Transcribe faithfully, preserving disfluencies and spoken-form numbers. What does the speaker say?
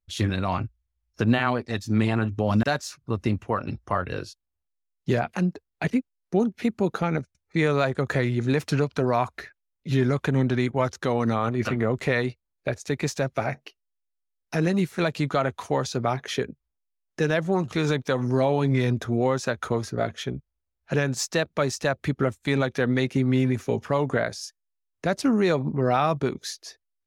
unit on. So now it, it's manageable. And that's what the important part is. Yeah. And I think when people kind of feel like, okay, you've lifted up the rock, you're looking underneath what's going on. You think, okay, let's take a step back. And then you feel like you've got a course of action. Then everyone feels like they're rowing in towards that course of action. And then step by step, people feel like they're making meaningful progress. That's a real morale boost.